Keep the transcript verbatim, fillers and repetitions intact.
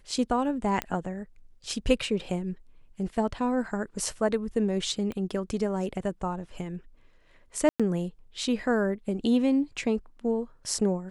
She thought of that other. She pictured him, and felt how her heart was flooded with emotion and guilty delight at the thought of him. Suddenly, she heard an even, tranquil snore